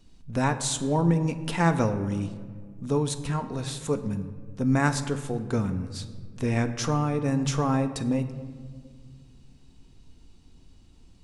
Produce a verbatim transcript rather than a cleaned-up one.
That swarming cavalry, those countless footmen, the masterful guns, they had tried and tried to make